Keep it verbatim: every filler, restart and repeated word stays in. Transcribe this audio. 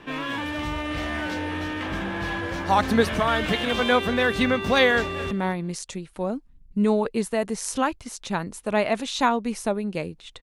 Optimus Prime picking up a note from their human player. To marry Miss Trefoil, nor is there the slightest chance that I ever shall be so engaged.